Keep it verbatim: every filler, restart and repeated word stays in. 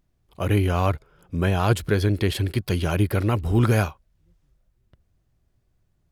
ارے یار! میں آج پریزنٹیشن کی تیاری کرنا بھول گیا۔